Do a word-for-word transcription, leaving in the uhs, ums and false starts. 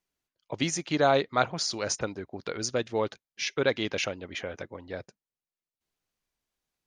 A vízikirály már hosszú esztendők óta özvegy volt, s öreg édesanyja viselte gondját.